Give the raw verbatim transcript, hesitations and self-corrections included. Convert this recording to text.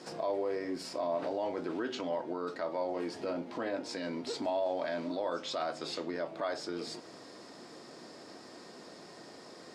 always, um, along with the original artwork, I've always done prints in small and large sizes, so we have prices